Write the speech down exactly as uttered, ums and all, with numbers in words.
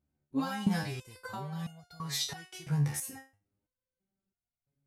ワイナリーで考え事をしたい気分です。